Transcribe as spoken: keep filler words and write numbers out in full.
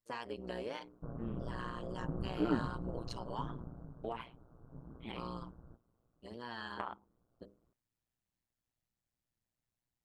Gia đình đấy ấy Ừm. là làm nghề, à, mổ chó. Uầy, hay. Ờ, thế là Đó.